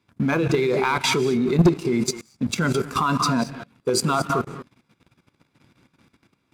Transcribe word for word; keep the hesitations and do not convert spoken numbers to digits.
metadata actually indicates in terms of content does not